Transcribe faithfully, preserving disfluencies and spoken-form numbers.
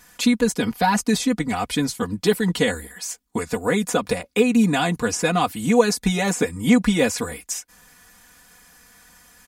Cheapest and fastest shipping options from different carriers, with rates up to eighty-nine percent off U S P S and U P S rates.